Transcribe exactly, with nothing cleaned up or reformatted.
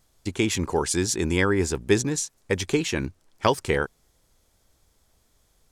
education courses in the areas of business, education, healthcare,